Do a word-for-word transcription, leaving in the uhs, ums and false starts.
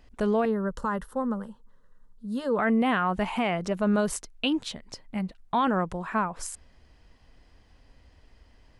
The lawyer replied formally, "You are now the head of a most ancient and honorable house."